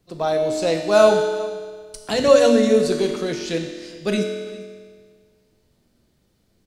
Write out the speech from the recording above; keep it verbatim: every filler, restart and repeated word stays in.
The Bible say, well, I know Elihu's a good Christian, but he